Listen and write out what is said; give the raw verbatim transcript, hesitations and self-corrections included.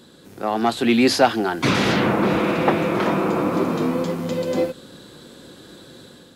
Baka masulilisah ngan.